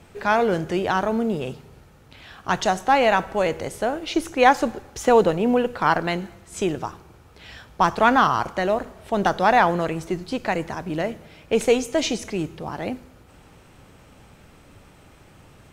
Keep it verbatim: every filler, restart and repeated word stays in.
Carol I a României. Aceasta era poetesă și scria sub pseudonimul Carmen Silva. Patroana artelor, fondatoarea unor instituții caritabile, eseistă și scriitoare,